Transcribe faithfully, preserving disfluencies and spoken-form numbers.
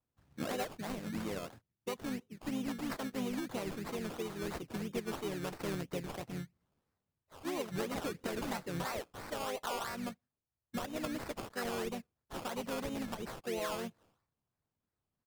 No, that's fine. Yeah. But can, can you do something where you can, since you're in the stage worship, can you give us your love story in like thirty seconds? Yeah, really quick, thirty seconds. Right, so, um, my name is sixth grade. I started going in high school.